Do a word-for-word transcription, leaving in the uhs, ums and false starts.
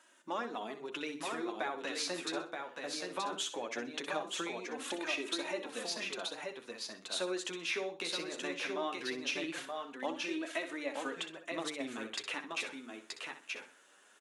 My line would lead through about their centre and the advance squadron to come three or four ships ahead of their centre, so as to ensure getting at their commander-in-chief, on whom every effort must be made to capture.